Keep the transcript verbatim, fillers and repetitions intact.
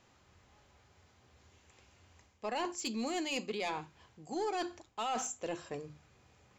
парад седьмое ноября город астрахань